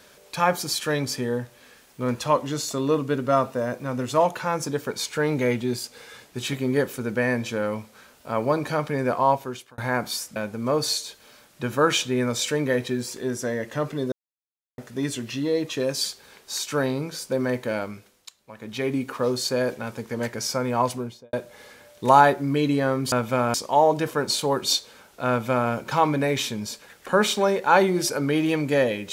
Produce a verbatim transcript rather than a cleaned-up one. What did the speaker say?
types of strings here. I'm going to talk just a little bit about that. Now there's all kinds of different string gauges that you can get for the banjo. Uh, one company that offers perhaps uh, the most diversity in those string gauges is a, a company that, these are G H S strings. They make um, like a J D Crow set, and I think they make a Sonny Osborne set. Light, mediums, of uh, all different sorts of uh, combinations. Personally, I use a medium gauge.